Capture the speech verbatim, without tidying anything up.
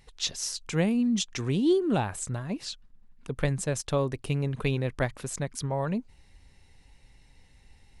"Such a strange dream last night," the princess told the king and queen at breakfast next morning.